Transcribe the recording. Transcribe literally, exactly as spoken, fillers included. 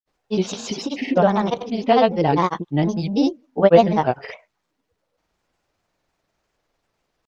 Et ceci se situe dans la capitale de la Namibie, Windhoek.